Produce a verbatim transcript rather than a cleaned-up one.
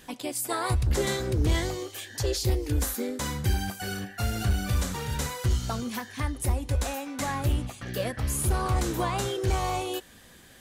แค่สักครั้งนั้นที่ฉันรู้สึกต้องหักห้ามใจตัวเองไว้เก็บซ่อนไว้ใน